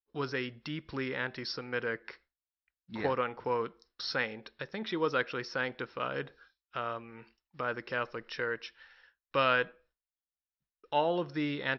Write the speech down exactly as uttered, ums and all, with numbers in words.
was a deeply anti-Semitic, yeah. quote-unquote, saint. I think she was actually sanctified um, by the Catholic Church. But all of the